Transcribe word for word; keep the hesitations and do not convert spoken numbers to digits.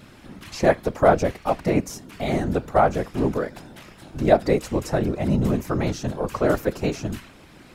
Check the project updates and the project rubric. The updates will tell you any new information or clarification